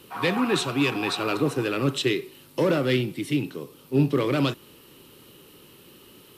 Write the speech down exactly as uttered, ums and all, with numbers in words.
De lunes a viernes a las doce de la noche, hora veinticinco, un programa...